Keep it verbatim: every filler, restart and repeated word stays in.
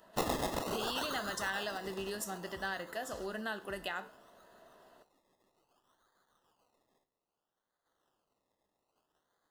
Daily நம்ம சேனலில் வந்து வீடியோஸ் வந்துட்டு தான் இருக்குது. ஸோ ஒரு நாள் கூட கேப்